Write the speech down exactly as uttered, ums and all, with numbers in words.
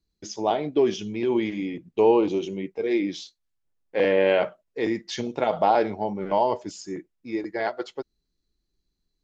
isso lá em dois mil e dois, dois mil e três, é, ele tinha um trabalho em home office e ele ganhava tipo